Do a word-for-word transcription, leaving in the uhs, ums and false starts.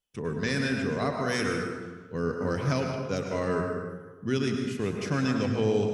or manage or operate or, or, or help that are really sort of turning the whole